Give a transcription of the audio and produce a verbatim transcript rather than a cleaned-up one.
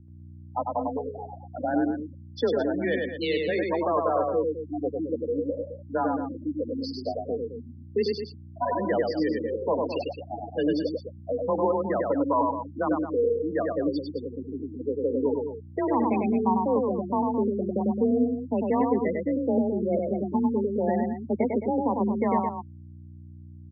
当然，秀传音乐也可以通报到各司的记者朋友，让记者们知道。这些啊医疗资源的共享、分享，透过医疗分包，让这个医疗分析的技术能够更多。秀传等于保护健康卫生中心，提供你的适合你的健康咨询，或者是各种朋友。